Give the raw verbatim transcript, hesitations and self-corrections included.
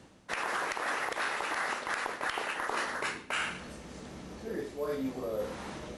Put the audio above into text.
Curious why you uh,